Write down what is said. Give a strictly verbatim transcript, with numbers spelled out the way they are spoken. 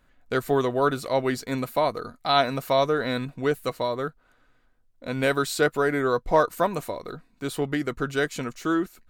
Therefore the Word is always in the Father, I in the Father and with the Father, and never separated or apart from the Father. This will be the projection of truth,